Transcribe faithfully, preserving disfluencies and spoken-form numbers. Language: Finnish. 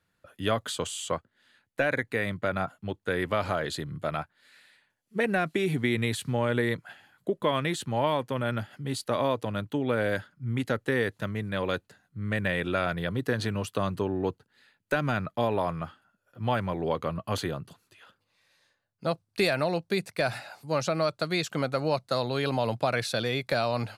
jaksossa tärkeimpänä, mutta ei vähäisimpänä. Mennään pihviin, Ismo, eli kuka on Ismo Aaltonen, mistä Aaltonen tulee, mitä teet ja minne olet meneillään ja miten sinusta on tullut tämän alan maailmanluokan asiantuntija? No, tie on ollut pitkä. Voin sanoa, että viisikymmentä vuotta ollut ilmailun parissa, eli ikä on